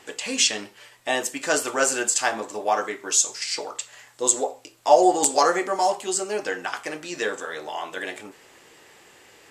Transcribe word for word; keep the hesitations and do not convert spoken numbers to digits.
precipitation, and it's because the residence time of the water vapor is so short. Those all of those water vapor molecules in there, they're not going to be there very long. They're going to